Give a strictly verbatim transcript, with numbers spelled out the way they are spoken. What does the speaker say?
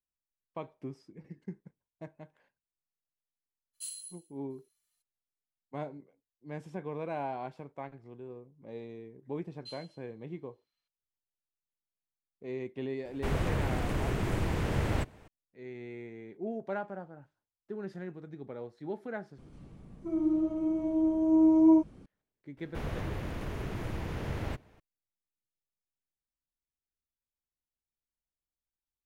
Factus. Uh, ma- me haces acordar a, a Shark Tanks, boludo. Eh, ¿vos viste Shark Tanks en México? Eh, que le, le decían a... Eh, uh, pará, pará, pará. Tengo un escenario hipotético para vos. Si vos fueras... ¿Qué, qué personaje?